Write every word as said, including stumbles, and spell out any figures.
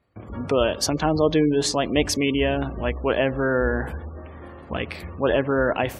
But sometimes I'll do just like mixed media, like whatever, like whatever I